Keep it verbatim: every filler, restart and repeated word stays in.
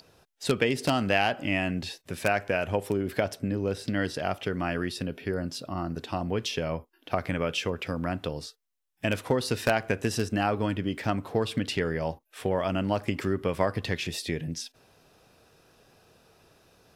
So based on that and the fact that hopefully we've got some new listeners after my recent appearance on the Tom Woods Show talking about short-term rentals, and of course the fact that this is now going to become course material for an unlucky group of architecture students,